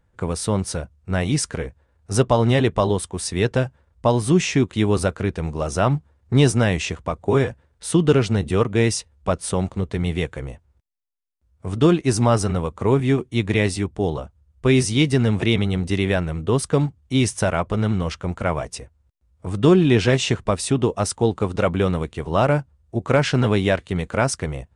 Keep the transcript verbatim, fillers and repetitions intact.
солнца на искры заполняли полоску света, ползущую к его закрытым глазам, не знающих покоя, судорожно дергаясь под сомкнутыми веками. Вдоль измазанного кровью и грязью пола, по изъеденным временем деревянным доскам и исцарапанным ножкам кровати. Вдоль лежащих повсюду осколков дробленого кевлара, украшенного яркими красками,